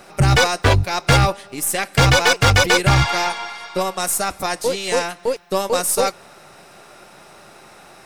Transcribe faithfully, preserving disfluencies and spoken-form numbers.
brava do Cabral e se acaba na piroca. Toma safadinha, toma só.